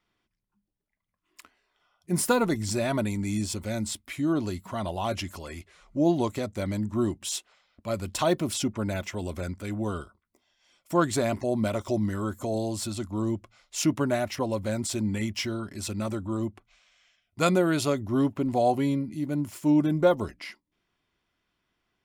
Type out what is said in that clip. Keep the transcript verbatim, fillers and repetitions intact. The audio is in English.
Instead of examining these events purely chronologically, we'll look at them in groups, by the type of supernatural event they were. For example, medical miracles is a group, supernatural events in nature is another group. Then there is a group involving even food and beverage.